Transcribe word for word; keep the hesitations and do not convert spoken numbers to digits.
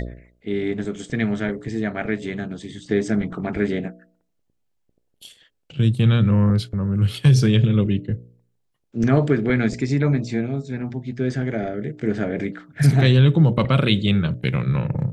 Eh, nosotros tenemos algo que se llama rellena, no sé si ustedes también coman rellena. Rellena, no, eso no me lo, eso ya no lo ubica. No, pues bueno, es que si lo menciono suena un poquito desagradable, pero sabe rico. Es que acá hay algo como papa rellena, pero no.